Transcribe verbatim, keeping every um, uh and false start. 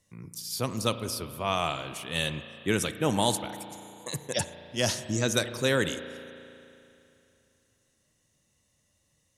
Something's up with Savage. And Yoda's like, no, Maul's back. Yeah, yeah. He has that clarity.